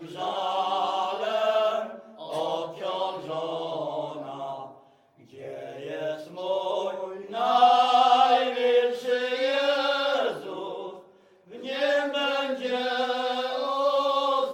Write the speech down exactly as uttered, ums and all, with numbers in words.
Żalem obciążona, gdzie jest mój najmilszy Jezus, w nim będzie